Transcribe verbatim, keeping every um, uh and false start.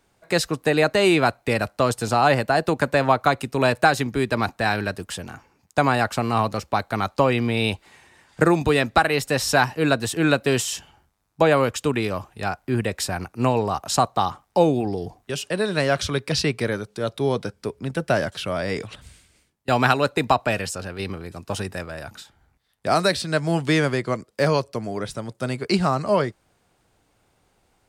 Keskustelijat eivät tiedä toistensa aiheita etukäteen, vaan kaikki tulee täysin pyytämättä ja yllätyksenä. Tämän jakson nauhoituspaikkana toimii rumpujen päristessä yllätys yllätys Bojaworks Studio ja yhdeksän nolla sata Oulu. Jos edellinen jakso oli käsikirjoitettu ja tuotettu, niin tätä jaksoa ei ole. Joo, mehän luettiin paperista se viime viikon Tosi T V-jakso. Ja anteeksi sinne mun viime viikon ehdottomuudesta, mutta niinku ihan oikein.